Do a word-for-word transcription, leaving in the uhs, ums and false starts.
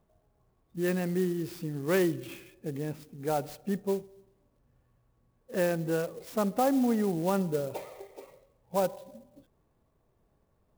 The enemy is enraged against God's people. And uh, sometimes we wonder what